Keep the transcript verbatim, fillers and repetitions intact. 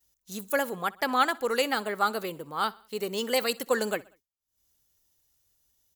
இவ்வளவு மட்டமான பொருளை நாங்கள் வாங்க வேண்டுமா? இதை நீங்களே வைத்துக் கொள்ளுங்கள்.